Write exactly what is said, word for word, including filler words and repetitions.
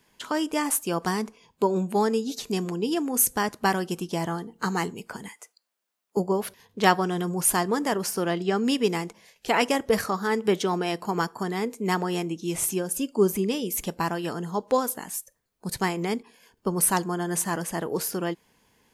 چای دست یابند به عنوان یک نمونه مثبت برای دیگران عمل می کند. او گفت جوانان مسلمان در استرالیا می بینند که اگر بخواهند به جامعه کمک کنند نمایندگی سیاسی گزینه‌ای است که برای آنها باز است. مطمئناً به مسلمانان سراسر استرالیا